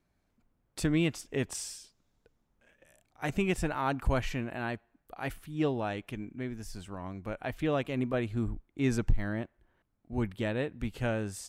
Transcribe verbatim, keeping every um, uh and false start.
to me, it's it's. I think it's an odd question, and I I feel like, and maybe this is wrong, but I feel like anybody who is a parent would get it, because